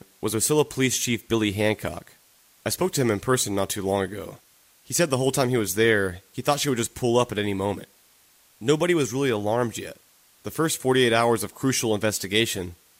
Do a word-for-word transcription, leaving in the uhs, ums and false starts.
was Wasilla Police Chief Billy Hancock. I spoke to him in person not too long ago. He said the whole time he was there, he thought she would just pull up at any moment. Nobody was really alarmed yet. The first forty-eight hours of crucial investigation